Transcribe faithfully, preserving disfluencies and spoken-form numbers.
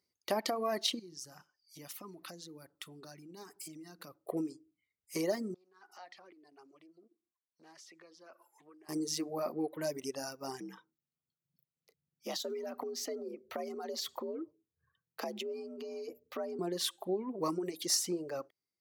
Taata wa Kiiza yafa mukazi wattu ng'alina emyaka kkumi era nnyina ataalina na mulimu n'asigaza obuvunaanyizibwa bw'okulabirira abaana. Yasomera ku Nsenyi Primary School, Kajwenge Primary School wamu ne Kisinga